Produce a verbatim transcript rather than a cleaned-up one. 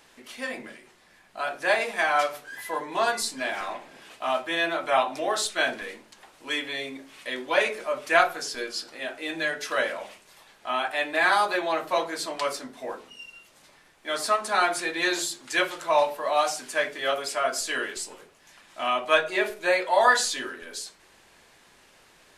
You're kidding me. Uh, they have, for months now, uh, been about more spending, leaving a wake of deficits in, in their trail, uh, and now they want to focus on what's important. You know, sometimes it is difficult for us to take the other side seriously, uh, but if they are serious,